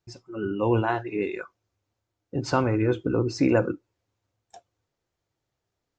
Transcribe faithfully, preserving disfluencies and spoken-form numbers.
is on a lowland area, in some areas below the sea level.